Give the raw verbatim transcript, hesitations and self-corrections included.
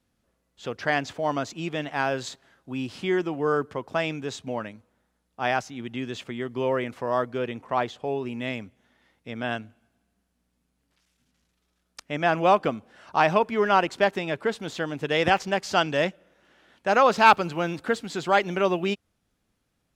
So transform us even as we hear the word proclaimed this morning. I ask that you would do this for your glory and for our good in Christ's holy name. Amen. Amen. Welcome. I hope you were not expecting a Christmas sermon today. That's next Sunday. That always happens when Christmas is right in the middle of the week.